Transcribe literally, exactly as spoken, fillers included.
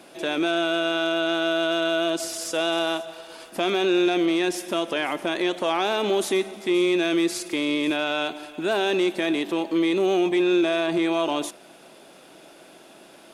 تماسا فمن لم يستطع فإطعام ستين مسكينا ذلك لتؤمنوا بالله ورسوله